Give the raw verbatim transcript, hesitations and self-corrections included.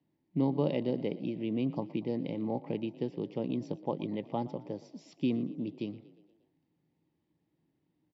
Noble added that it remained confident and more creditors will join in support in advance of the scheme meeting.